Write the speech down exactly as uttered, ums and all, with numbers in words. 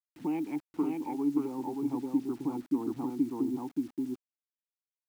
Plant experts always available to help keep your plants growing healthy, healthy food.